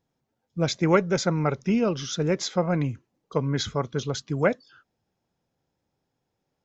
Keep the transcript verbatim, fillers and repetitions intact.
L'estiuet de Sant Martí els ocellets fa venir; com més fort és l'estiuet...